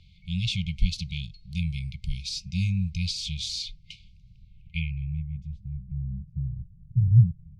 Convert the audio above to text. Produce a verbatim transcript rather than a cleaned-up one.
unless you're depressed about them being depressed, then that's just, I don't know, maybe just like being cool.